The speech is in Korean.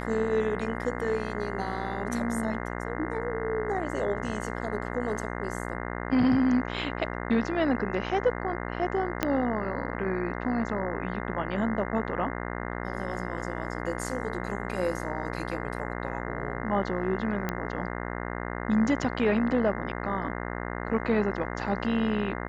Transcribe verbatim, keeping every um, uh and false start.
그 링크드인이나 잡 음. 사이트에서 맨날 이제 어디 이직하고 그것만 찾고 있어. 음. 헤 요즘에는 근데 헤드컨 헤드헌터를 통해서 이직도 많이 한다고 하더라. 맞아, 맞아, 맞아, 맞아. 내 친구도 그렇게 해서 대기업을 들어갔더라고. 맞아. 요즘에는 맞아. 인재 찾기가 힘들다 보니까 그렇게 해서 막 자기